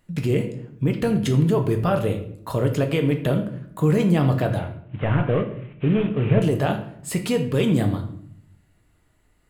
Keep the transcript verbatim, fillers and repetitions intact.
ᱜᱮ ᱢᱤᱫᱴᱟᱝ ᱡᱚᱢᱡᱚ ᱵᱮᱯᱟᱨ ᱨᱮ ᱠᱷᱚᱨᱚᱪ ᱞᱟᱹᱜᱤᱫ ᱢᱤᱫᱴᱟᱝ ᱠᱩᱲᱟᱹᱭ ᱧᱟᱢ ᱟᱠᱟᱫᱟ ᱡᱟᱦᱟᱸ ᱫᱚ ᱤᱧᱤᱧ ᱩᱭᱦᱟᱹᱨ ᱞᱮᱫᱟ ᱥᱤᱠᱤᱭᱟᱹᱛ ᱵᱟᱹᱧ ᱧᱟᱢᱟ ᱾